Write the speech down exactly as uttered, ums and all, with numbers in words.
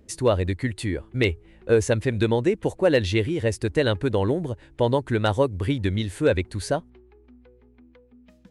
d'histoire et de culture. Mais, euh, ça me fait me demander pourquoi l'Algérie reste-t-elle un peu dans l'ombre pendant que le Maroc brille de mille feux avec tout ça?